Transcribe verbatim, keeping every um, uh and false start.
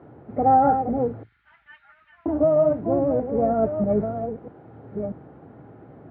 Красный, вот ясный.